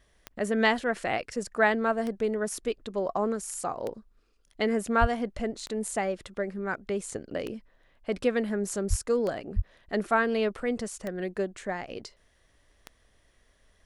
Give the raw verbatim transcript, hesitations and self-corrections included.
As a matter of fact, his grandmother had been a respectable, honest soul, and his mother had pinched and saved to bring him up decently, had given him some schooling, and finally apprenticed him in a good trade.